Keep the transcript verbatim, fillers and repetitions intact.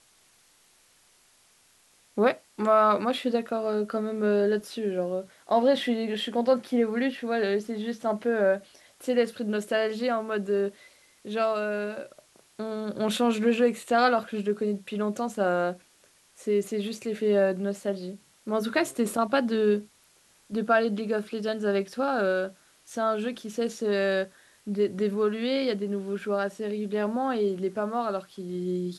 Ouais, moi moi je suis d'accord, heu, quand même, heu, là-dessus, genre, heu, en vrai je suis je suis contente qu'il évolue, tu vois? Heu, c'est juste un peu, heu, tu sais l'esprit de nostalgie en mode, heu, genre, heu, on on change le jeu et cetera alors que je le connais depuis longtemps, ça c'est c'est juste l'effet, heu, de nostalgie. Mais en tout cas, c'était sympa de de parler de League of Legends avec toi, heu, c'est un jeu qui cesse, heu, d'é d'évoluer, il y a des nouveaux joueurs assez régulièrement et il est pas mort alors qu'il